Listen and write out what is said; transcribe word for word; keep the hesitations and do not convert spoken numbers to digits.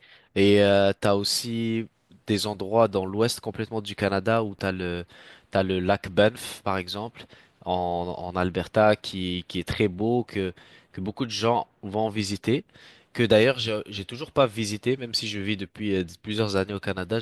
Et euh, t'as aussi des endroits dans l'ouest complètement du Canada où t'as le t'as le lac Banff par exemple en, en Alberta qui qui est très beau que que beaucoup de gens vont visiter. Que d'ailleurs j'ai j'ai toujours pas visité même si je vis depuis euh, plusieurs années au Canada.